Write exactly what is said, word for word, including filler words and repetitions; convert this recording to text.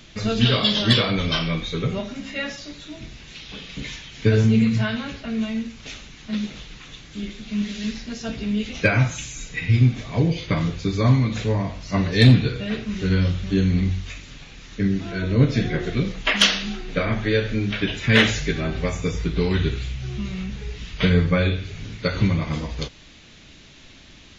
Wieder, wieder an einer anderen Stelle. Wochen fährst du zu? Was ähm, ihr getan habt an meinem an dem Geringsten, das habt ihr mir getan? Das hängt auch damit zusammen, und zwar am Ende, äh, im, im äh, neunzehnten Kapitel, mhm. da werden Details genannt, was das bedeutet. Mhm. Äh, weil, da kommen wir nachher noch dazu.